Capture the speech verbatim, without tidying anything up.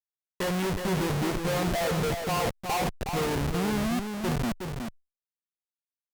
Can you see the difference of the top of the room?